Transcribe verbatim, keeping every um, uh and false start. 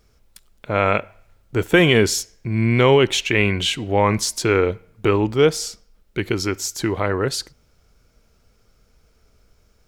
Uh, the thing is, no exchange wants to build this because it's too high risk.